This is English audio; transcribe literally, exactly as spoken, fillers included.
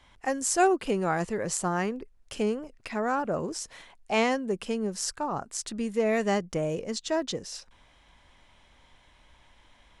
And so King Arthur assigned King Carados and the King of Scots to be there that day as judges.